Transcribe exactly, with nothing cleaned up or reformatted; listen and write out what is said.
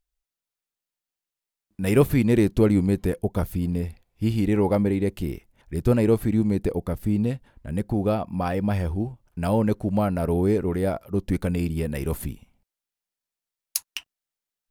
Nairobi nĩ rĩtwa riumĩte ũkabi-inĩ, hihi rĩrũgamĩrĩire kĩ? Rĩtwa Nairobi riumĩte ũkabi-inĩ na nĩ kuuga maĩ mahehu, na ũũ nĩ kumana na rũĩ rũrĩa rũtuĩkanĩirie Nairobi.